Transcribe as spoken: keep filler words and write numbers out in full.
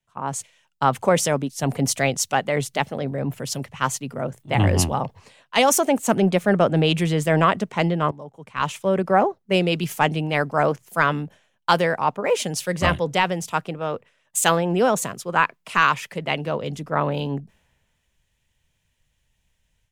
costs. Of course, there will be some constraints, but there's definitely room for some capacity growth there mm-hmm. as well. I also think something different about the majors is they're not dependent on local cash flow to grow. They may be funding their growth from other operations. For example, right. Devon's talking about selling the oil sands. Well, that cash could then go into growing